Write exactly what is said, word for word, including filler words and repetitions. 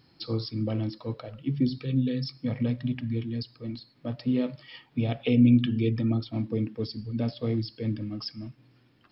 source in balance scorecard. If you spend less, you are likely to get less points. But here we are aiming to get the maximum point possible. That's why we spend the maximum.